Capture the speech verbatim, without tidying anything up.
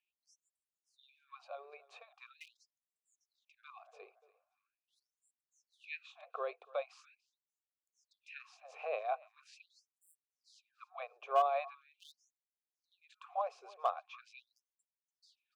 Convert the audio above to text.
was only too delicious. Humility. Yes, a great basin. Yes, his hair, that when dried, is twice as much as he.